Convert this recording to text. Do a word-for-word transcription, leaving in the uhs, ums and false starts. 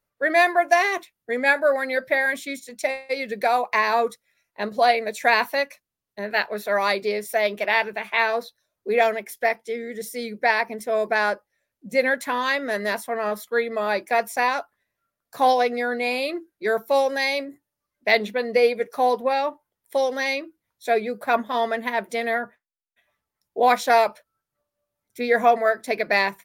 Remember that? Remember when your parents used to tell you to go out and play in the traffic? And that was their idea of saying, get out of the house. We don't expect you to see you back until about dinner time. And that's when I'll scream my guts out, calling your name, your full name, Benjamin David Caldwell, full name. So you come home and have dinner, wash up, do your homework, take a bath,